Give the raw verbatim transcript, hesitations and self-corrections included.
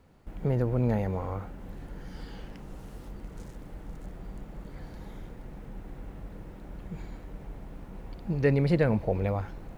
ไม่รู้พูดไงอะหมอเดือนนี้ไม่ใช่เดือนของผมเลยวะ